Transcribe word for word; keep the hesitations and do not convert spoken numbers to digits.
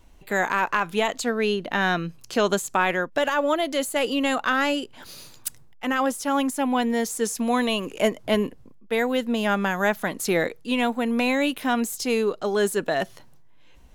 I, I've yet to read um, Kill the Spider, but I wanted to say, you know, I, and I was telling someone this this morning, and, and bear with me on my reference here. You know, when Mary comes to Elizabeth,